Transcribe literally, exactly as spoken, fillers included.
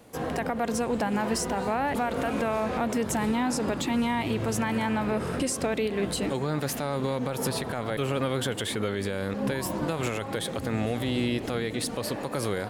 Taka bardzo udana wystawa, warta do odwiedzania, zobaczenia i poznania nowych historii ludzi. Ogółem wystawa była bardzo ciekawa, dużo nowych rzeczy się dowiedziałem. To jest dobrze, że ktoś o tym mówi i to w jakiś sposób pokazuje.